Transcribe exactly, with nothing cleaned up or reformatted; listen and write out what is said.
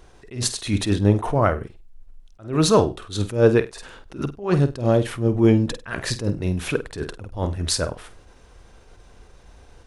instituted an inquiry, and the result was a verdict that the boy had died from a wound accidentally inflicted upon himself.